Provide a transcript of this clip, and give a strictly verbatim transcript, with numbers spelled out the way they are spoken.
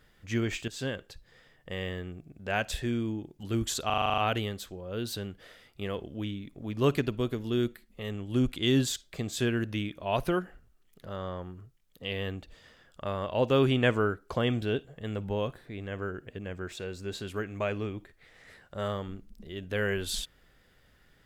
Jewish descent. And that's who Luke's audience was. And, you know, we, we look at the book of Luke, and Luke is considered the author. Um, and uh, although he never claims it in the book, he never it never says this is written by Luke. Um, it, there is